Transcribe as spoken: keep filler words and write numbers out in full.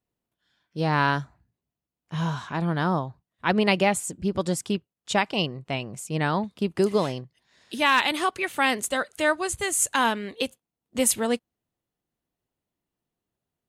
Yeah. Oh, I don't know. I mean, I guess people just keep checking things, you know, keep Googling. Yeah. And help your friends. There, there was this, um, it, this really